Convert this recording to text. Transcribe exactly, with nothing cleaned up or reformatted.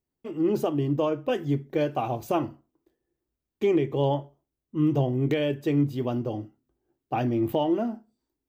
五十年代畢業嘅大學生，經歷過唔同嘅政治運動，大鳴放啦、